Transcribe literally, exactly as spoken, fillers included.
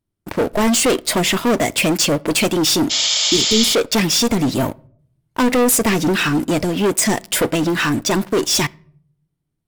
普关税措施后的全球不确定性，已经是降息的理由。澳洲四大银行也都预测储备银行将会下